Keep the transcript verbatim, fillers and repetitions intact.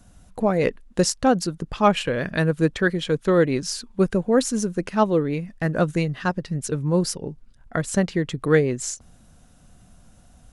quiet the studs of the Pasha and of the Turkish authorities, with the horses of the cavalry and of the inhabitants of Mosul, are sent here to graze.